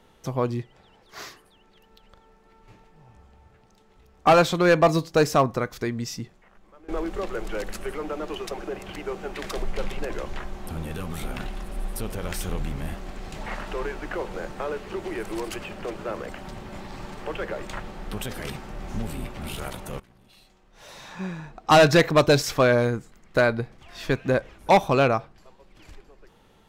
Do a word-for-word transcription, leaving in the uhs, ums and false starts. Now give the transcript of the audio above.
co chodzi. Ale szanuję bardzo tutaj soundtrack w tej misji. Mamy mały problem, Jack. Wygląda na to, że zamknęli drzwi do centrum komunikacyjnego. To niedobrze. Co teraz robimy? To ryzykowne, ale spróbuję wyłączyć stąd zamek. Poczekaj. Poczekaj. Mówi żartowniś. Ale Jack ma też swoje... ten... świetne... O cholera.